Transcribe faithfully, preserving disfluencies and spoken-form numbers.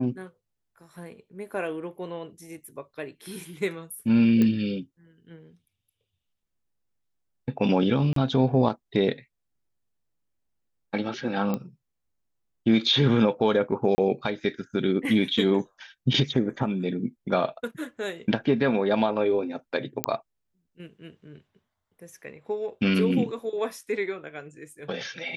うん。なんか、はい、目から鱗の事実ばっかり聞いてます。うーん。うんうん。結構もういろんな情報あってありますよね。あの、YouTube の攻略法を解説する YouTube、YouTube チャンネルが、はい。だけでも山のようにあったりとか。うんうんうん。確かに、こう、情報うん。が飽和してるような感じですよね。そうですね。